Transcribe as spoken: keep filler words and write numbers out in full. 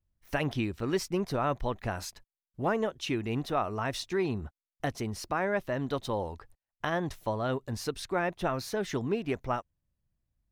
Thank you for listening to our podcast. Why not tune in to our live stream at inspire f m dot org and follow and subscribe to our social media platforms.